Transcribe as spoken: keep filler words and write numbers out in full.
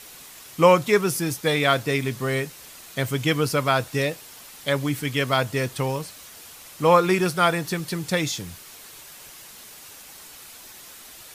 Lord, give us this day our daily bread, and forgive us of our debt, and we forgive our debtors. Lord, lead us not into temptation,